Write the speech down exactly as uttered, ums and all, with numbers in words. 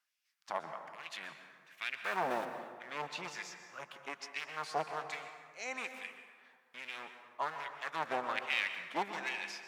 Talking about Boy Jam to find a better name. I mean, Jesus, like, it's, it was like I'll do anything, you know, other than like, hey, I can give you this.